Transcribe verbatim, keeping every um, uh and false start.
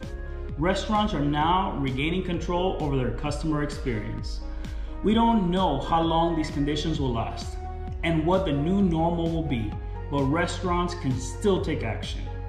Restaurants are now regaining control over their customer experience. We don't know how long these conditions will last and what the new normal will be, but restaurants can still take action.